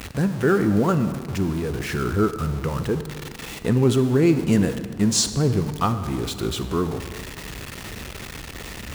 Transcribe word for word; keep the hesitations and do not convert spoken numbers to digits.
That very one, Juliet assured her, undaunted, and was arrayed in it in spite of obvious disapproval.